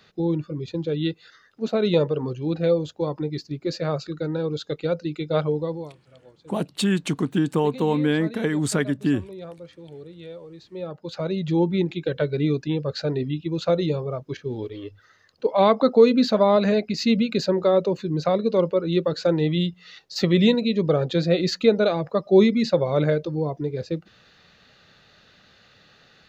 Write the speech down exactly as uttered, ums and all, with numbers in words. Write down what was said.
आपको इन्फॉर्मेशन चाहिए वो सारी यहाँ पर मौजूद है। उसको आपने किस तरीके से हासिल करना है और उसका क्या तरीक़ेकार होगा वो आप ज़रा गौर से क्वाची चुकुती तो तो में कई उसागिती यहाँ पर शो हो रही है और इसमें आपको सारी जो भी इनकी कैटेगरी होती है पाकिस्तान नेवी की वो सारी यहाँ पर आपको शो हो रही हैं। तो आपका कोई भी सवाल है किसी भी किस्म का, तो मिसाल के तौर पर ये पाकिस्तान नेवी सिविलियन की जो ब्रांचेस है इसके अंदर आपका कोई भी सवाल है तो वो आपने कैसे